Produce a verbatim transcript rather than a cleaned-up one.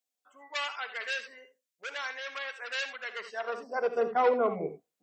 tuba a gare shi, muna neman ya tsare mu daga sharri-sharrin kawunanmu.